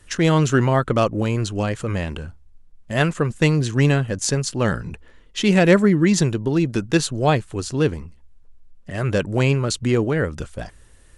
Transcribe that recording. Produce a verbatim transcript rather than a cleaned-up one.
Treon's remark about Wayne's wife Amanda. And from things Rena had since learned, she had every reason to believe that this wife was living, and that Wayne must be aware of the fact.